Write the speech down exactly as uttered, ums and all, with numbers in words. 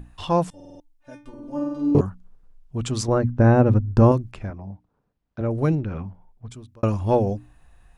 hovel had but one door, which was like that of a dog kennel, and a window, which was but a hole.